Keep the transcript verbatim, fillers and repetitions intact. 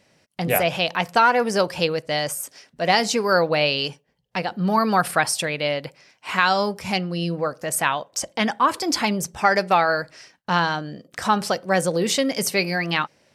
and yeah. say, hey, I thought I was okay with this, but as you were away, I got more and more frustrated. How can we work this out? And oftentimes part of our um, conflict resolution is figuring out